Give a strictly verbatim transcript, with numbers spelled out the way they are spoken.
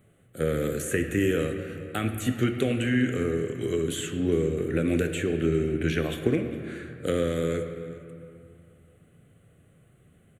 Euh, ça a été euh, un petit peu tendu euh, euh, sous euh, la mandature de, de Gérard Collomb. Euh,